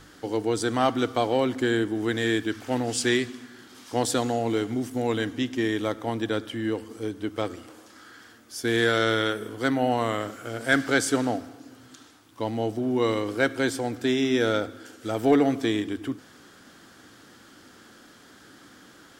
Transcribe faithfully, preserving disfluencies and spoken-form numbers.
Pour vos aimables paroles que vous venez de prononcer concernant le mouvement olympique et la candidature de Paris. C'est euh, vraiment euh, impressionnant comment vous euh, représentez euh, la volonté de tout.